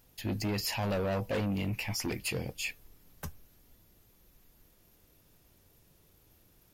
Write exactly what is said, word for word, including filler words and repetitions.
to the Italo-Albanian Catholic Church.